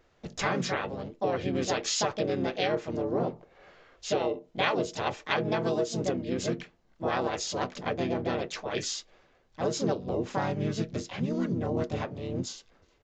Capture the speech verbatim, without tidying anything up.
time traveling, or he was like sucking in the air from the room. So that was tough. I've never listened to music while I slept. I think I've done it twice. I listen to lo-fi music. Does anyone know what that means?